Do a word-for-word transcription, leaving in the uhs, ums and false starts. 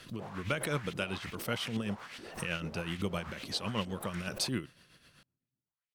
with Rebecca, but that is your professional name, and uh, you go by Becky. So I'm going to work on that too.